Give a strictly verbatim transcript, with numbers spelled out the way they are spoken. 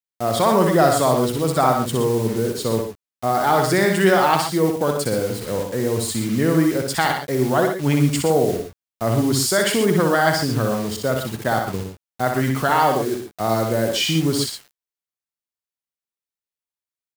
Uh, so I don't know if you guys saw this, but let's dive into it a little bit. So uh, Alexandria Ocasio-Cortez, or A O C, nearly attacked a right-wing troll uh, who was sexually harassing her on the steps of the Capitol after he crowded uh, that she was